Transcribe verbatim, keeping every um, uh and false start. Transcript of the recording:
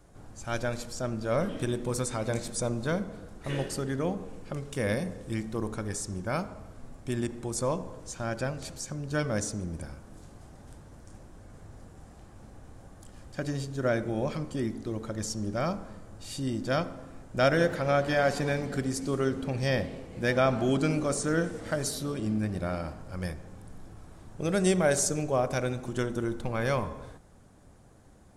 사 장 십삼 절, 빌립보서 사 장 십삼 절 한 목소리로 함께 읽도록 하겠습니다. 빌립보서 사 장 십삼 절 말씀입니다. 찾으신 줄 알고 함께 읽도록 하겠습니다. 시작. 나를 강하게 하시는 그리스도를 통해 내가 모든 것을 할 수 있느니라. 아멘. 오늘은 이 말씀과 다른 구절들을 통하여